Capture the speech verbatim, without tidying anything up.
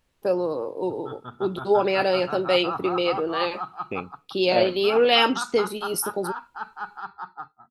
pelo o, o do Homem-Aranha também, o primeiro, né? Sim. Que ali eu lembro de ter visto com os